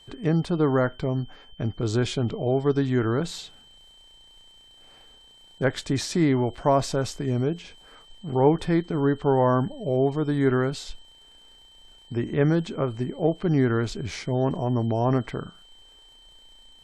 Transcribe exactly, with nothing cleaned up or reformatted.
into the rectum and positioned over the uterus. X T C will process the image, rotate the repro arm over the uterus. The image of the open uterus is shown on the monitor.